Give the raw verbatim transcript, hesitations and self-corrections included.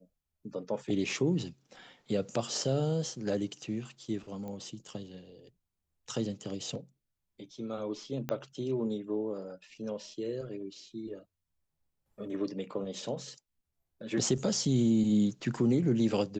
dont on fait les choses. Et à part ça, c'est la lecture qui est vraiment aussi très, très intéressant et qui m'a aussi impacté au niveau euh, financier et aussi euh, au niveau de mes connaissances. Je ne sais pas si tu connais le livre de